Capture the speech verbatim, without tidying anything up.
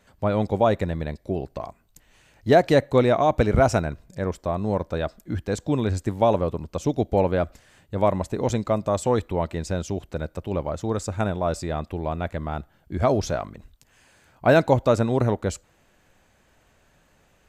vai onko vaikeneminen kultaa? Jääkiekkoilija Aapeli Räsänen edustaa nuorta ja yhteiskunnallisesti valveutunutta sukupolvia ja varmasti osin kantaa soihtuaankin sen suhteen, että tulevaisuudessa hänenlaisiaan tullaan näkemään yhä useammin. Ajankohtaisen urheilukeskustelun